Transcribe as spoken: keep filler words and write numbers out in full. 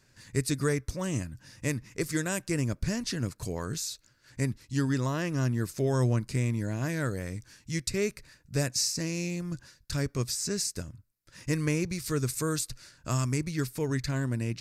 It's a great plan. And if you're not getting a pension, of course, and you're relying on your four oh one k and your I R A, you take that same type of system. And maybe for the first, uh, maybe your full retirement age